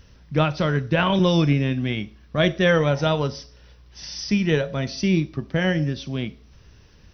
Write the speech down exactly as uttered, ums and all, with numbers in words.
God started downloading in me right there as I was seated at my seat preparing this week.